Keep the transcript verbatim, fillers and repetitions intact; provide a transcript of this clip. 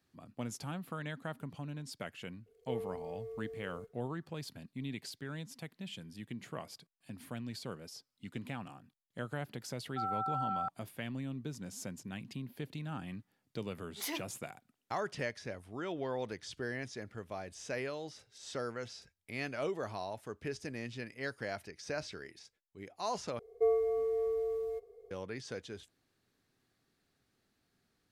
When it's time for an aircraft component inspection, overhaul, repair, or replacement, you need experienced technicians you can trust and friendly service you can count on. Aircraft Accessories of Oklahoma, a family-owned business since nineteen fifty-nine, delivers just that. Our techs have real-world experience and provide sales, service, and overhaul for piston engine aircraft accessories. We also have facilities such as